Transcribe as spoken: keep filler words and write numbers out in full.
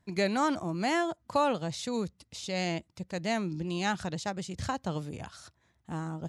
גנון אומר, כל רשות שתקדם בנייה חדשה בשטחה תרוויח.